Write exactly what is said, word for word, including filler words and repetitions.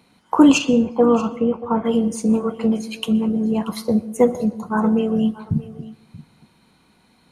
Kullec yemmta ɣef yiqerra-nsen iwakken ad fken amenya ɣef tmettant n tɣermiwin.